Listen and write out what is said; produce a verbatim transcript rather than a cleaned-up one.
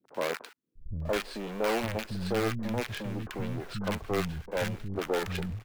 part, I see no necessary connection between discomfort and devotion.